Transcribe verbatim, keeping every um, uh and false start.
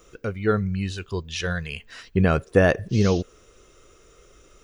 of your musical journey, you know, that, you know,